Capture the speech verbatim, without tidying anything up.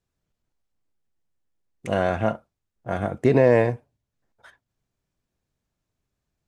Ajá, ajá. Tiene,